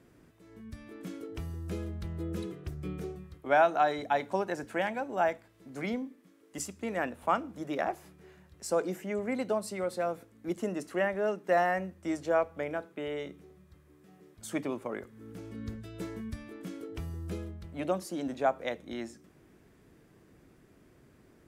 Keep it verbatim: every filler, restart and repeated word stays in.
Well, I, I call it as a triangle, like dream, discipline, and fun, D D F. So if you really don't see yourself within this triangle, then this job may not be suitable for you. You don't see in the job ad is